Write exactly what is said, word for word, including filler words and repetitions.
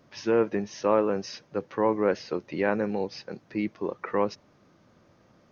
observed in silence the progress of the animals and people across